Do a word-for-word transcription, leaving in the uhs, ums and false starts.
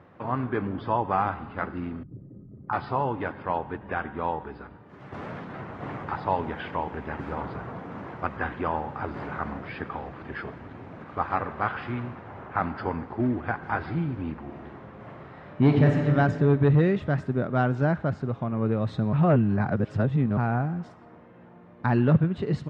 آن به موسی وحی کردیم عصایت را به دریا بزن. عصایش را به دریا زد و دریا از هم شکافته شد و هر بخشی همچون کوه عظیمی بود. یک کسی که وصله به بهشت، وصله به برزخ، وصله به خانواده آسمان ها لعب صرف اینا هست. الله ببین چه اسم